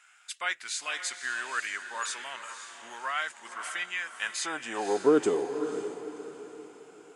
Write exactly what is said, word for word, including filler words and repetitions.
Despite the slight superiority of Barcelona, who arrived with Rafinha and Sergio Roberto.